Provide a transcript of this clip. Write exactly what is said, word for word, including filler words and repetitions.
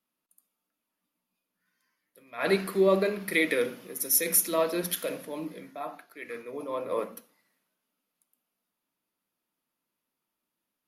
The Manicouagan crater is the sixth largest confirmed impact crater known on Earth.